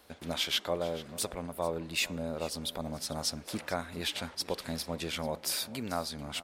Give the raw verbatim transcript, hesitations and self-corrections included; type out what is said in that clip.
w naszej szkole. Zaplanowaliśmy razem z panem mecenasem kilka jeszcze spotkań z młodzieżą od gimnazjum aż